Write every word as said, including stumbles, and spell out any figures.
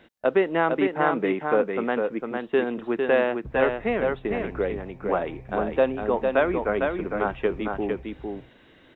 a bit namby-pamby for, for men to be concerned with their, with their appearance in any great way. And then he got very, very sort of macho people